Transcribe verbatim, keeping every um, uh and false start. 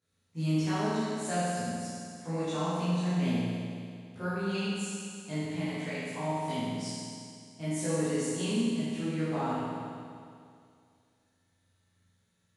The intelligent substance, from which all things are made, permeates and penetrates all things, and so it is in and through your body.